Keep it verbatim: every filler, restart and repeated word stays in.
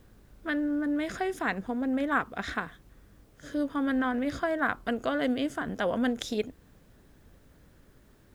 มันมันไม่ค่อยฝันเพราะมันไม่หลับอะค่ะคือพอมันนอนไม่ค่อยหลับมันก็เลยไม่ฝันแต่ว่ามันคิด